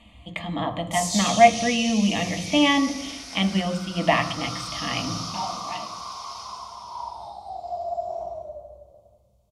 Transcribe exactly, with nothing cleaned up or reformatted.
We come up. If that's not right for you, we understand, and we'll see you back next time.